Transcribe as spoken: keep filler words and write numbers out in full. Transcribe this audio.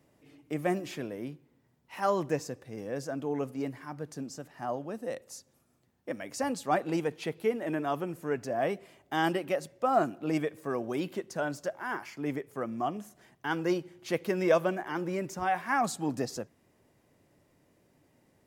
Eventually, hell disappears and all of the inhabitants of hell with it. It makes sense, right? Leave a chicken in an oven for a day and it gets burnt. Leave it for a week, it turns to ash. Leave it for a month and the chicken, the oven, and the entire house will disappear.